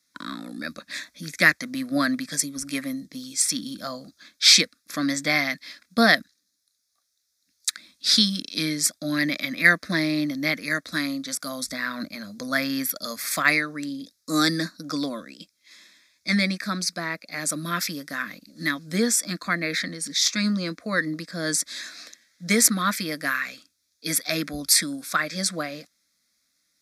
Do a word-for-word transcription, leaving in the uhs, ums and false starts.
I don't remember. He's got to be one because he was given the C E O ship from his dad. But he is on an airplane, and that airplane just goes down in a blaze of fiery unglory. And then he comes back as a mafia guy. Now, this incarnation is extremely important because this mafia guy is able to fight his way